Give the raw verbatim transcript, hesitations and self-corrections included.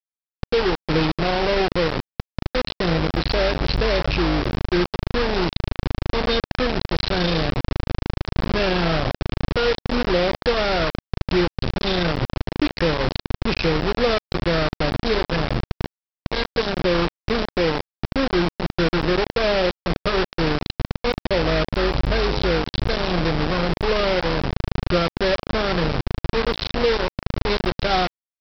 bleeding all over him. Standing beside the statue, there's a priest, and that priest is saying, now, first you love God, give to him, because you show your love to God by giving. And then those people who reconsider little bags and purses, and pull out those pesos, stand in their own blood, and drop that money in a slip in the top